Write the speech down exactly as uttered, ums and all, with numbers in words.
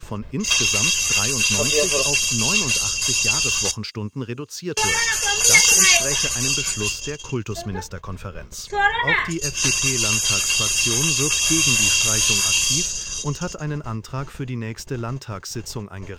von insgesamt dreiundneunzig auf neunundachtzig Jahreswochenstunden reduziert wird. Das entspräche einem Beschluss der Kultusministerkonferenz. Auch die F D P-Landtagsfraktion wirkt gegen die Streichung aktiv und hat einen Antrag für die nächste Landtagssitzung eingereicht.